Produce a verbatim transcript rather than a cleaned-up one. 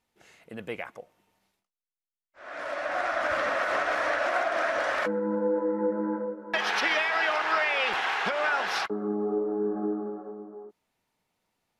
in the Big Apple. It's Thierry Henry. Who else?